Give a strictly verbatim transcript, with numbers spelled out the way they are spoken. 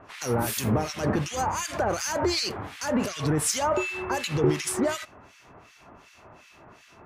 Lanjut balapan kedua antar adik. Adik Audrey siap, adik Dominic siap.